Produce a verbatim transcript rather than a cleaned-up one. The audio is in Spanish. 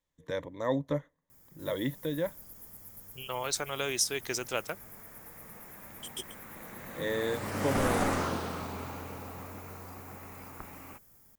Eternauta. ¿La viste ya? No, esa no la he visto. ¿De qué se trata? Es como